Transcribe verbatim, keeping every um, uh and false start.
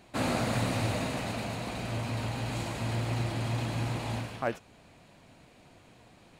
Halt.